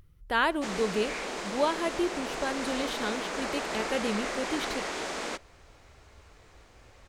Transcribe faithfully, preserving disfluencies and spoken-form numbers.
তাঁর উদ্যোগে গুয়াহাটি পুষ্পাঞ্জলি সাংস্কৃতিক একাডেমি প্রতিষ্ঠিত হয়।